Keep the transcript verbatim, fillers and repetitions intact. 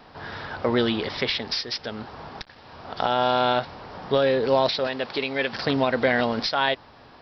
a really efficient system. Uh, it'll also end up getting rid of the clean water barrel inside.